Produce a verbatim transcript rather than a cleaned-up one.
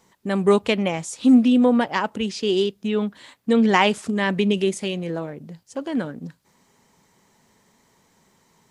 ng brokenness, hindi mo ma-appreciate yung nung life na binigay sa'yo ni Lord. So, ganun.